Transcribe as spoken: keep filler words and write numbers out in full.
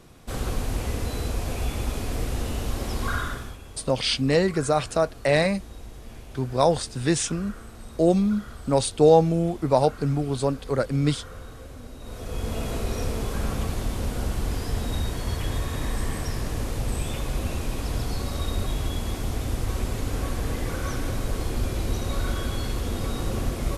noch schnell gesagt hat, ey, du brauchst Wissen, um Nostormu überhaupt in Murusond oder in mich